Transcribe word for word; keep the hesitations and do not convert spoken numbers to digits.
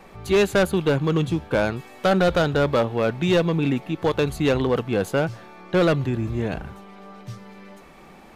Chiesa sudah menunjukkan tanda-tanda bahwa dia memiliki potensi yang luar biasa dalam dirinya.